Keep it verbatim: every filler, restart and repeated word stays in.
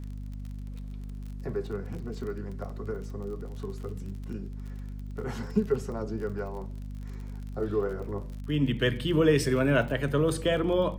E invece, invece lo è diventato, adesso noi dobbiamo solo star zitti per i personaggi che abbiamo al governo. Quindi per chi volesse rimanere attaccato allo schermo,